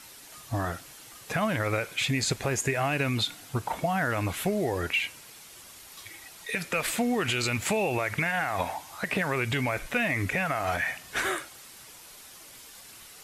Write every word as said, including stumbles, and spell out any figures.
Alright. Telling her that she needs to place the items required on the forge. If the forge isn't full like now, I can't really do my thing, can I?